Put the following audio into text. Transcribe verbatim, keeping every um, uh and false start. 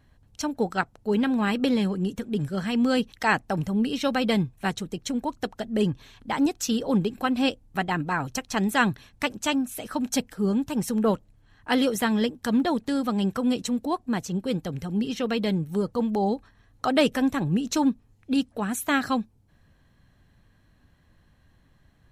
Trong cuộc gặp cuối năm ngoái bên lề hội nghị thượng đỉnh G hai mươi, cả Tổng thống Mỹ Joe Biden và Chủ tịch Trung Quốc Tập Cận Bình đã nhất trí ổn định quan hệ và đảm bảo chắc chắn rằng cạnh tranh sẽ không chệch hướng thành xung đột. À, liệu rằng lệnh cấm đầu tư vào ngành công nghệ Trung Quốc mà chính quyền Tổng thống Mỹ Joe Biden vừa công bố có đẩy căng thẳng Mỹ-Trung đi quá xa không?